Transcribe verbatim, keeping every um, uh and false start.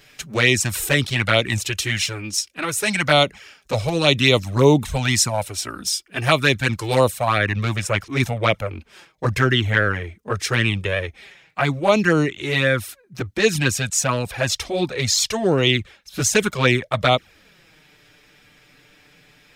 ways of thinking about institutions. And I was thinking about the whole idea of rogue police officers and how they've been glorified in movies like Lethal Weapon or Dirty Harry or Training Day. I wonder if the business itself has told a story specifically about